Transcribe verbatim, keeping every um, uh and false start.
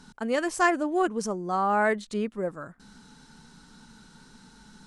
On the other side of the wood was a large, deep river.